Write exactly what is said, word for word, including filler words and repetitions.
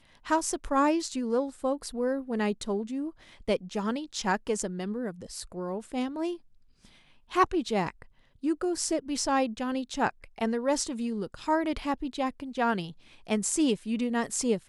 How surprised you little folks were when I told you that Johnny Chuck is a member of the squirrel family? Happy Jack, you go sit beside Johnny Chuck, and the rest of you look hard at Happy Jack and Johnny and see if you do not see a